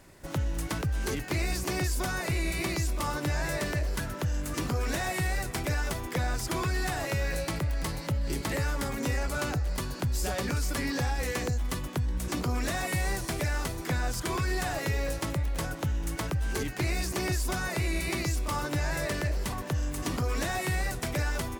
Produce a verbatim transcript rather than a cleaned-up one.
И песни свои исполняет, гуляет, Кавказ гуляет, и прямо в небо салют стреляет. Гуляет, Кавказ гуляет, и песни свои исполняет, гуляет,